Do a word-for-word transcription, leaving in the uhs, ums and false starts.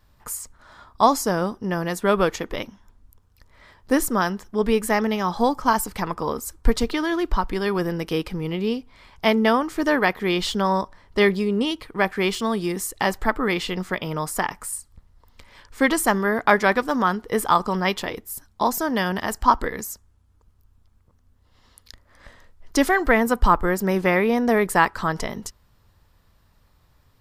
also known as robotripping. This month, we'll be examining a whole class of chemicals particularly popular within the gay community and known for their recreational, their unique recreational use as preparation for anal sex. For December, our drug of the month is alkyl nitrites, also known as poppers. Different brands of poppers may vary in their exact content.